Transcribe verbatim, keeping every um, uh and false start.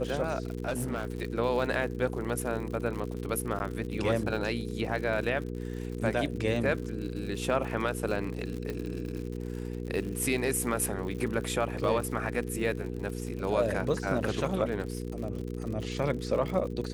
ده الشخص. اسمع فيديو اللي هو وانا قاعد باكل مثلا، بدل ما كنت بسمع فيديو جامد. مثلا اي حاجه لعب، لا فاجيب كتاب جامد. لشرح مثلا ال ال السي ان اس مثلا، ويجيب لك شرح بقى، طيب واسمع حاجات زياده لنفسي اللي هو آه، ك بص انا ك- ارشح كدكتور لك لنفسي. انا انا ارشح لك بصراحه دكتور